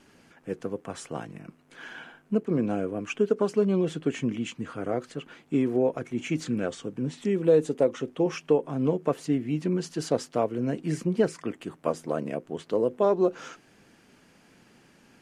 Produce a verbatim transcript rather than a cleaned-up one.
этого послания. Напоминаю вам, что это послание носит очень личный характер, и его отличительной особенностью является также то, что оно, по всей видимости, составлено из нескольких посланий апостола Павла,